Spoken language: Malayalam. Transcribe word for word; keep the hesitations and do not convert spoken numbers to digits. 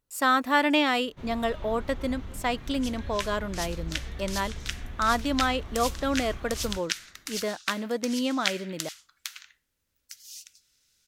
സാധാരണയായി ഞങ്ങൾ ഓട്ടത്തിനും സൈക്ലിങ്ങിനും പോകാറുണ്ടായിരുന്നു, എന്നാൽ ആദ്യമായി ലോക്ക്ഡൗൺ ഏർപ്പെടുത്തുമ്പോൾ ഇത് അനുവദനീയമായിരുന്നില്ല.